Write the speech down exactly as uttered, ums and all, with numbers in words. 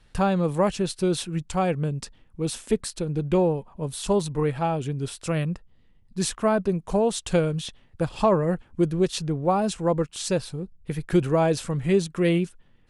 time of Rochester's retirement was fixed on the door of Salisbury House in the Strand, described in coarse terms the horror with which the wise Robert Cecil, if he could rise from his grave,